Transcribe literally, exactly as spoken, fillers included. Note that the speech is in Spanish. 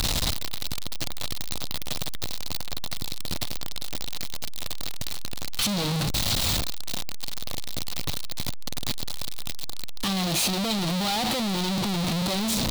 Ahora sí, bueno, voy a terminar con entonces.